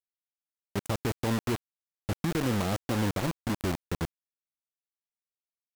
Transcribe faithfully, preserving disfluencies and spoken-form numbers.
Es hat ja schon verschiedene Maßnahmen ganz viel